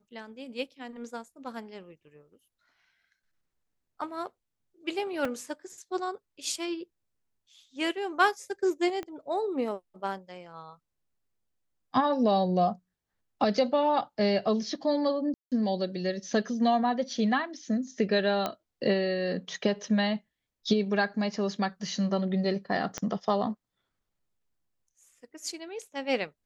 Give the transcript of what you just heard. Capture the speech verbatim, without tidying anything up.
falan diye diye kendimize aslında bahaneler uyduruyoruz. Ama bilemiyorum, sakız falan işe yarıyor mu? Ben sakız denedim, olmuyor bende ya. Allah Allah. Acaba e, alışık olmadığın için mi olabilir? Sakız normalde çiğner misin? Sigara e, tüketmeyi bırakmaya çalışmak dışında gündelik hayatında falan. Sakız çiğnemeyi severim.